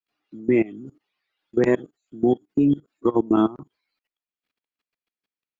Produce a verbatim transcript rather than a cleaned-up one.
Men were smoking from a